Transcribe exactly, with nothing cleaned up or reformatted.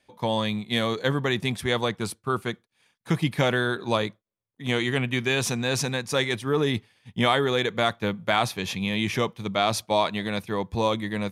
calling, you know, everybody thinks we have like this perfect cookie cutter, like, you know, you're going to do this and this. And it's like, it's really, you know, I relate it back to bass fishing. You know, you show up to the bass spot and you're going to throw a plug, you're going to